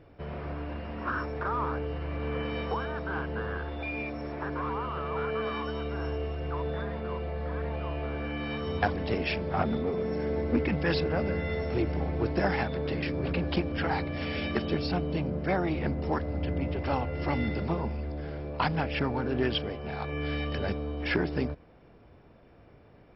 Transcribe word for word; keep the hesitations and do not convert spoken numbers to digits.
God, what is that there? Habitation on the moon. We could visit other people with their habitation. We can keep track. If there's something very important to be developed from the moon, I'm not sure what it is right now. And I sure think